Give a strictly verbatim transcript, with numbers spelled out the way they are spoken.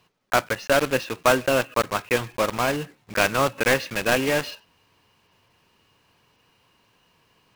A pesar de su falta de formación formal, ganó tres medallas